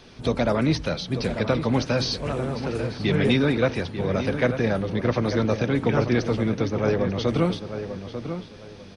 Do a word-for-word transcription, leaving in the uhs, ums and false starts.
Caravanistas. Mitchell, ¿qué tal? ¿Cómo estás? Hola, buenas tardes. Bienvenido y gracias por acercarte a los micrófonos de Onda Cero y compartir estos minutos de radio con nosotros.